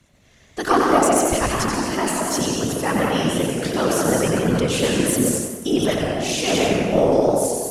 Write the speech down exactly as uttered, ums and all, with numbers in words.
The complex is packed to capacity with families in close living conditions, even sharing walls.